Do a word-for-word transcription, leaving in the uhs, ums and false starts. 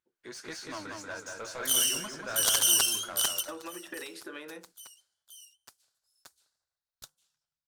Eu esqueci o nome da cidade. Eu só lembro de uma cidade do, do caso. É um nome diferente também, né?